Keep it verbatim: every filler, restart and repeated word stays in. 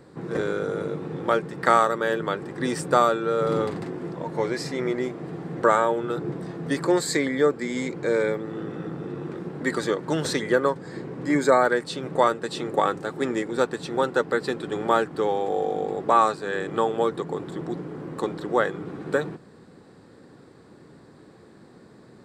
eh, malti caramel, malti crystal eh, o cose simili, brown, vi consiglio di ehm, vi consiglio, consigliano di usare il cinquanta cinquanta, quindi usate il cinquanta per cento di un malto base non molto contribu contribuente